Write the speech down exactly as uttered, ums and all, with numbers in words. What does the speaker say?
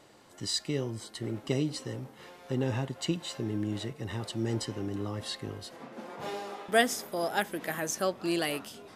the skills to engage them. They know how to teach them in music and how to mentor them in life skills. Breast for Africa has helped me like